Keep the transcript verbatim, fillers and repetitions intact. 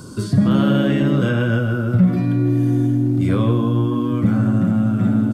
Smile out your eyes.